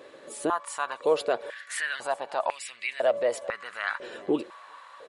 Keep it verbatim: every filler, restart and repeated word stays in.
Sat sada košta sedam zarez osam dinara bez pe de vea.